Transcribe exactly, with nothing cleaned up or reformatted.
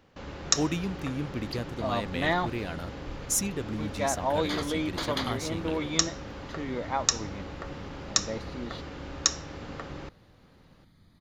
പൊടിയും തീയും പിടിക്കാത്തതുമായ മേൽക്കൂരയാണ് C W G സംഘാടകർ സ്വീകരിച്ച ആശയങ്ങൾ.